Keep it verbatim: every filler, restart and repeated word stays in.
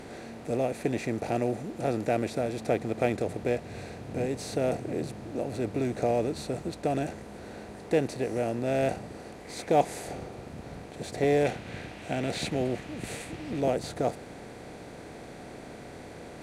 the light finishing panel hasn't damaged that, just taken the paint off a bit, but it's uh, it's obviously a blue car that's uh, that's done it. Dented it around there, scuff just here, and a small light scuff